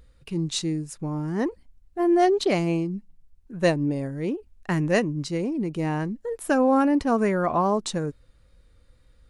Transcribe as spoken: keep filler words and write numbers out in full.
You can choose one, and then Jane, then Mary, and then Jane again, and so on until they are all chosen.